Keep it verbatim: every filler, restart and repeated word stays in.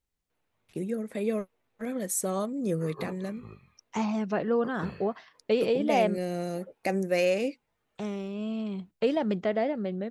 Kiểu vô phải vô rất là sớm, nhiều người tranh lắm. À vậy luôn á hả? Ủa ý Tôi ý cũng là đang ờ, canh vé. à ý là mình tới đấy là mình mới